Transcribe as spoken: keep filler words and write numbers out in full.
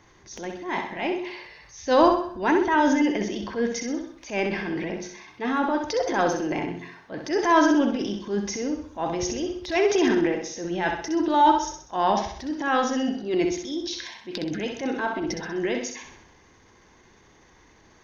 It's like that, right? So one thousand is equal to ten hundreds. Now how about two thousand then? Well, two thousand would be equal to, obviously, twenty hundreds. So we have two blocks of two thousand units each. We can break them up into hundreds.